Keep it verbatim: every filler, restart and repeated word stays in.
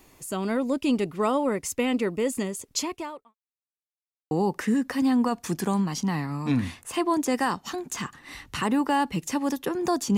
owner looking to grow or expand your business, check out. 그윽한 향과 부드러운 맛이 나요. 음. 세 번째가 황차. 발효가 백차보다 좀 더 진해